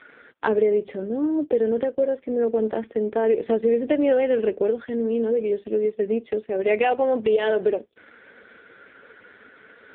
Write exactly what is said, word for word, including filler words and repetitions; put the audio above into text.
habría dicho, no, pero no te acuerdas que me lo contaste en tal... O sea, si hubiese tenido él el recuerdo genuino de que yo se lo hubiese dicho, se habría quedado como pillado, pero